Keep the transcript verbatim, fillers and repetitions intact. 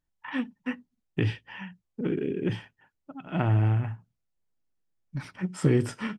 对，呃啊，所以